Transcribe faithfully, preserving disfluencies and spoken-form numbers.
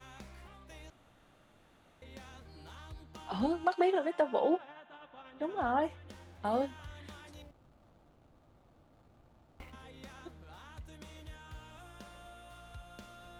Ừ, mắt biết là Victor Vũ. Đúng rồi. Ừ.